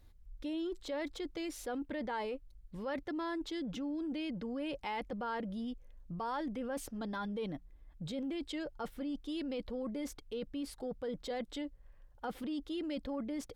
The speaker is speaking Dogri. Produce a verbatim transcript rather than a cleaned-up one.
केईं चर्च ते संप्रदाय वर्तमान च जून दे दुए ऐतबार गी बाल दिवस मनांदे न, जिं'दे च अफ्रीकी मेथोडिस्ट एपिस्कोपल चर्च, अफ्रीकी मेथोडिस्ट